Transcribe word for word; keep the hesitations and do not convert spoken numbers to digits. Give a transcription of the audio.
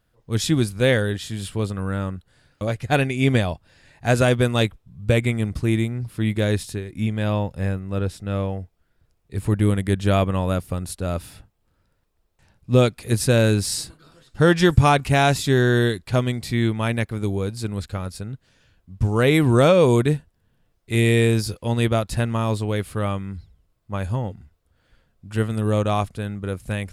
Well, she was there. She just wasn't around. I got an email. As I've been like begging and pleading for you guys to email and let us know if we're doing a good job and all that fun stuff. Look, it says, heard your podcast. You're coming to my neck of the woods in Wisconsin. Bray Road is only about ten miles away from my home. Driven the road often, but have thanked